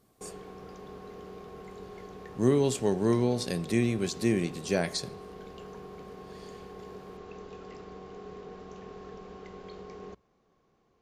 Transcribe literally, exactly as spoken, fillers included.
Rules were rules and duty was duty to Jackson.